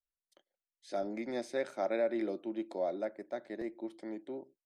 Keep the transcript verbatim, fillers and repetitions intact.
Sanginesek jarrerari loturiko aldaketak ere ikusten ditu